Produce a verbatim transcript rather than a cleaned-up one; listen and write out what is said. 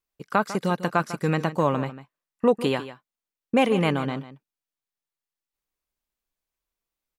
kaksituhattakaksikymmentäkolme. Lukija Meri Nenonen.